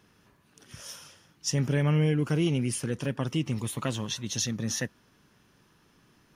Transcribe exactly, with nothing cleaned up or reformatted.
Sempre Emanuele Lucarini, viste le tre partite, in questo caso si dice sempre in sette